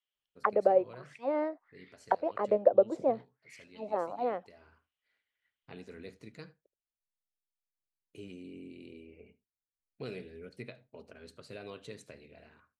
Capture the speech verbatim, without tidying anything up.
Los Ada quince horas bagusnya, de ahí pasé la tapi ada noche, nggak bagusnya. Punsumo, salí al día Misalnya siguiente a a la hidroeléctrica y bueno, en la hidroeléctrica otra vez pasé la noche hasta llegar a